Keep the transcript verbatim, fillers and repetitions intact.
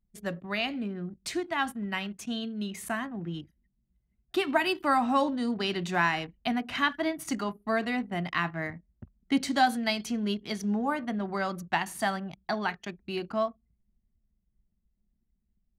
is the brand new two thousand nineteen Nissan Leaf. Get ready for a whole new way to drive and the confidence to go further than ever. The two thousand nineteen Leaf is more than the world's best-selling electric vehicle.